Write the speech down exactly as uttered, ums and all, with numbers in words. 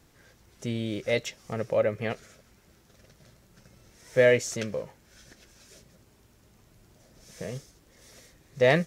the edge on the bottom here. Very simple. Okay. Then